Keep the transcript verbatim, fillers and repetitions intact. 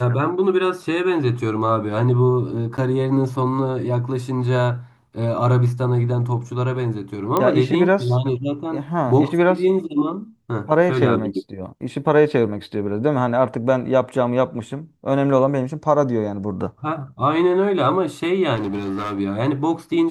Ya ben bunu biraz şeye benzetiyorum abi. Hani bu e, kariyerinin sonuna yaklaşınca e, Arabistan'a giden topçulara benzetiyorum Ya ama işi dediğin gibi biraz yani zaten ha işi boks biraz dediğin zaman ha paraya söyle abi. çevirmek istiyor. İşi paraya çevirmek istiyor biraz değil mi? Hani artık ben yapacağımı yapmışım. Önemli olan benim için para diyor yani burada. Ha aynen öyle ama şey yani biraz abi ya. Yani boks deyince